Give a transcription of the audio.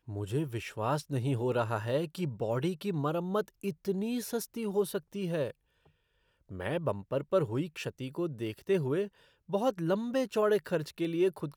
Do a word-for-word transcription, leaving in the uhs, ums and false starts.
मुझे विश्वास नहीं हो रहा है कि बॉडी की मरम्मत इतनी सस्ती हो सकती है! मैं बम्पर पर हुई क्षति को देखते हुए बहुत लंबे चौड़े खर्च के लिए खुद